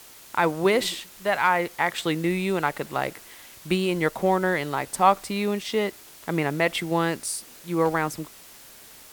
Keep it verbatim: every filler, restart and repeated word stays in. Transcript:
I wish that I actually knew you and I could like be in your corner and like talk to you and shit. I mean, I met you once. You were around some